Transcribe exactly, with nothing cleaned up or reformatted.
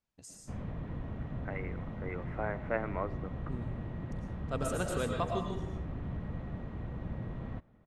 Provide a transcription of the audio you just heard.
يس. ايوه ايوه فاهم فاهم قصدك. مم. طيب اسالك سؤال، بتعرف تطبخ؟